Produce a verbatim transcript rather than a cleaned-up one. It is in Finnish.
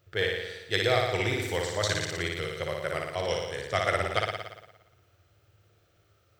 P. ja Jaakko Lindfors Vasemmistoliitto, jotka ovat tämän aloitteen takana. Mutta